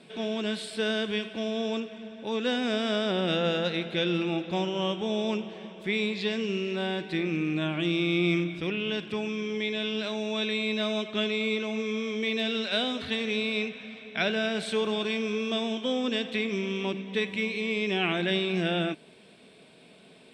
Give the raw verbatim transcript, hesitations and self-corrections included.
السابقون أولئك المقربون في جنات النعيم ثلة من الأولين وقليل من الآخرين على سرر موضونة متكئين عليها